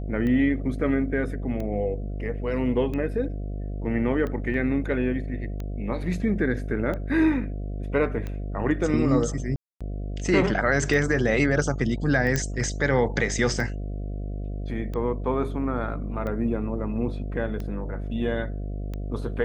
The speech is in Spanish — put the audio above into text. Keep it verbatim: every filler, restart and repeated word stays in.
La vi justamente hace como, ¿qué fueron? Dos meses con mi novia porque ella nunca la había visto y dije, ¿no has visto Interestelar? Espérate, ahorita mismo la Sí, veo. sí, sí. Sí, claro, es que es de ley ver esa película, es, es pero preciosa. Sí, todo, todo es una maravilla, ¿no? La música, la escenografía, los efectos